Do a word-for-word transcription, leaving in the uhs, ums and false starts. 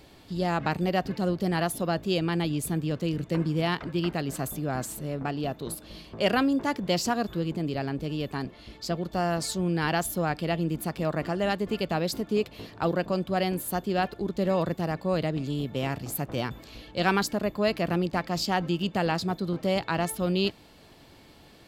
Ia barneratuta duten arazo bati eman nahi izan diote irtenbidea digitalizazioaz e, baliatuz. Erramintak desagertu egiten dira lantegietan. Segurtasun arazoak eragin ditzake horrek alde batetik eta bestetik aurrekontuaren zati bat urtero horretarako erabili behar izatea. Egamasterrekoek erraminta kaxa digitala asmatu dute arazo honi